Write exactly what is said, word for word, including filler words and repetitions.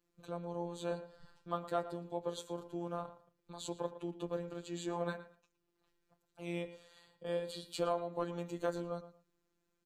clamorose, mancate un po' per sfortuna, ma soprattutto per imprecisione, e eh, ci, ci eravamo un po' dimenticati di una